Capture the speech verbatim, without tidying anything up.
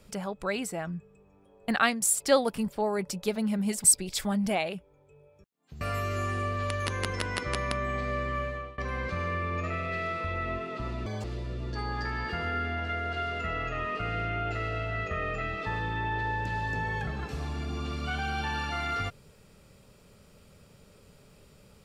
to help raise him. And I'm still looking forward to giving him his speech one day.